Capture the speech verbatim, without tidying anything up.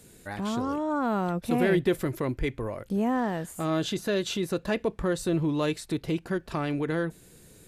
actually. Ah, okay. So very different from paper art. Yes. Uh, she said she's a type of person who likes to take her time with her